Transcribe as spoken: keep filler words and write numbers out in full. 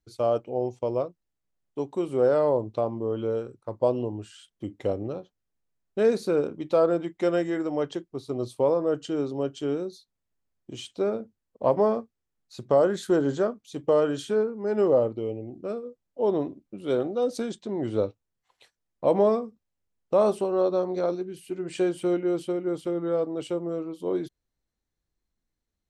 saat on falan. dokuz veya on, tam böyle kapanmamış dükkanlar. Neyse bir tane dükkana girdim, açık mısınız falan, açığız maçığız. İşte ama sipariş vereceğim. Siparişi menü verdi önümde. Onun üzerinden seçtim, güzel. Ama daha sonra adam geldi, bir sürü bir şey söylüyor söylüyor söylüyor, anlaşamıyoruz. O